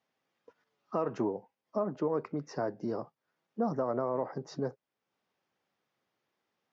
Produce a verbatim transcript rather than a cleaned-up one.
Rǧu, rǧu ad kem-id-sɛeddiɣ neɣ daɣen ad ɣ-ruḥent snat.